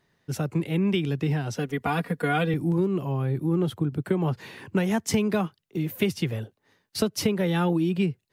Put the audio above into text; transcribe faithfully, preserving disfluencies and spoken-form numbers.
Altså den anden del af det her, altså at vi bare kan gøre det uden, og, øh, uden at skulle bekymre os. Når jeg tænker øh, festival, så tænker jeg jo ikke